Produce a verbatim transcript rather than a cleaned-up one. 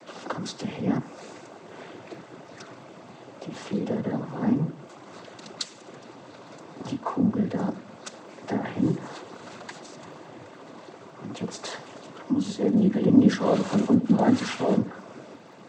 kommst du her. Die Feder da rein, die Kugel da dahin. Und jetzt muss es irgendwie gelingen, die Schraube von unten reinzuschrauben.